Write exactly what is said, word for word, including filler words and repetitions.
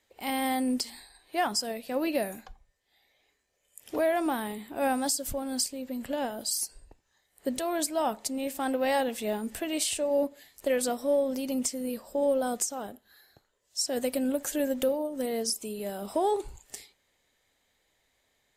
And yeah, so here we go. Where am I? Oh, I must have fallen asleep in class. The door is locked. I need to find a way out of here. I'm pretty sure there's a hole leading to the hall outside. So they can look through the door. There's the uh, hall.